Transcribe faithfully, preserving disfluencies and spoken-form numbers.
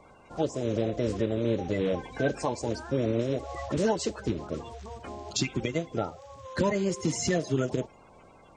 Poți să inventezi denumiri de cărți sau să-mi spui mie, în general și cu tine. Și cu mine? Da. Care este sensul între